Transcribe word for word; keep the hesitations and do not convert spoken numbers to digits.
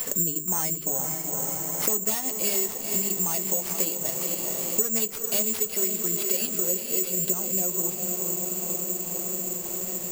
Meet Mindful. So that is Meet Mindful statement. What makes any security breach dangerous is you don't know who